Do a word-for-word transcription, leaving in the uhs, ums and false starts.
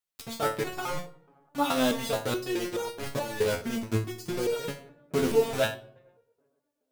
start dit gaan. Maar uh, die zat natuurlijk later van de uh, voor de volgende.